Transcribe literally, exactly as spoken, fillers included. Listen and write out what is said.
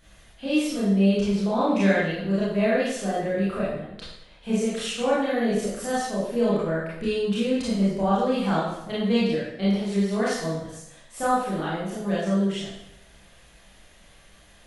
Haseman made his long journey with a very slender equipment, his extraordinarily successful fieldwork being due to his bodily health and vigor and his resourcefulness, self-reliance, and resolution.